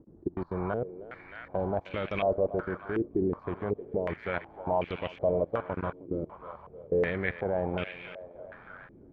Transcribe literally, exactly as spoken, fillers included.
divizindən məşqlərdən azad edildi. Bir neçə gün müalicə, müalicə başlanılacaq. Ondan sonra M R T rəyindən